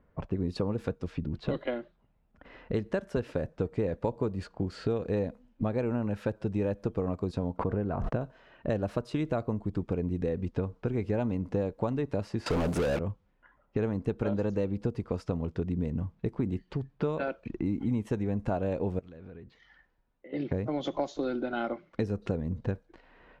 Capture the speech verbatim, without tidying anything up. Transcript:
parte, quindi diciamo l'effetto fiducia. Ok. E il terzo effetto, che è poco discusso e magari non è un effetto diretto, però una cosa diciamo correlata, è la facilità con cui tu prendi debito, perché chiaramente quando i tassi sono a zero, chiaramente prendere certo. debito ti costa molto di meno e quindi tutto certo. inizia a diventare over leverage. Il okay? famoso costo del denaro. Esattamente.